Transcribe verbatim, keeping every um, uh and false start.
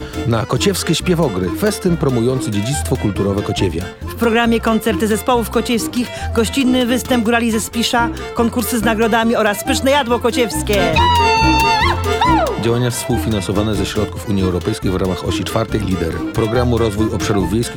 Na Kociewskie Śpiewogry, festyn promujący dziedzictwo kulturowe Kociewia. W programie koncerty zespołów kociewskich, gościnny występ górali ze Spisza, konkursy z nagrodami oraz pyszne jadło kociewskie. Działania współfinansowane ze środków Unii Europejskiej w ramach osi czwartej LIDER, programu Rozwój Obszarów Wiejskich